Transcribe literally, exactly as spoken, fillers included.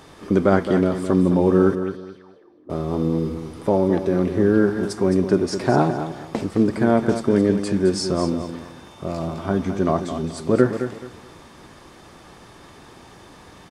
the back E M F from the motor, um, following it down here, it's going into this cap, and from the cap it's going into this um, uh, hydrogen-oxygen splitter.